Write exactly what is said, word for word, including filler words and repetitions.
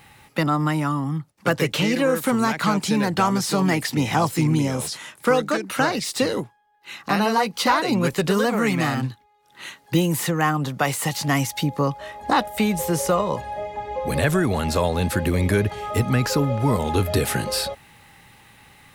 been on my own. But, but the, the caterer, caterer from, from La Cantina Domicile makes me healthy meals for a good price, too. And, and I like chatting with the delivery man. Being surrounded by such nice people, that feeds the soul. When everyone's all in for doing good, it makes a world of difference.